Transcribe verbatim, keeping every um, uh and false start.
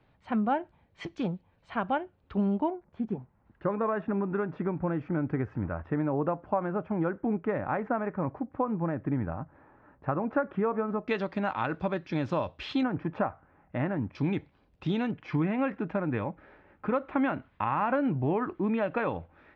삼 번 습진, 사 번 동공 지진. 정답 아시는 분들은 지금 보내주시면 되겠습니다. 재미있는 오답 포함해서 총 열 분께 아이스 아메리카노 쿠폰 보내드립니다. 자동차 기어 변속기에 적혀있는 알파벳 중에서 P는 주차, N은 중립, D는 주행을 뜻하는데요. 그렇다면 R은 뭘 의미할까요?